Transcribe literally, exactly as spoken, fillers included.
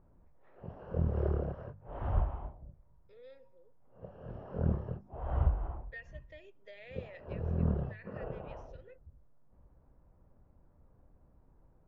Uhum. Pra você ter ideia, eu fico na academia só na